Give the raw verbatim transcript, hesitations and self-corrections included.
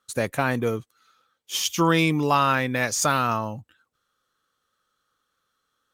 that kind of streamline that sound